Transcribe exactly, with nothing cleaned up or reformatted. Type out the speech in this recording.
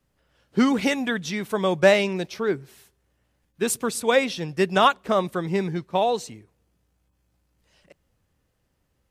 Who hindered you from obeying the truth? This persuasion did not come from him who calls you.